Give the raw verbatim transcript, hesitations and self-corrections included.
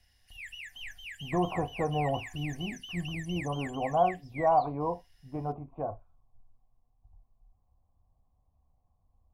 D'autres scènes ont suivi, publiées dans le journal Diario de Noticias.